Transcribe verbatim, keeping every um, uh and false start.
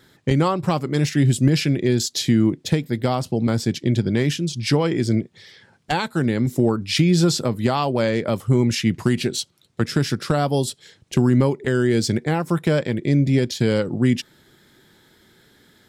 a nonprofit ministry whose mission is to take the gospel message into the nations. Joy is an acronym for Jesus of Yahweh, of whom she preaches. Patricia travels to remote areas in Africa and India to reach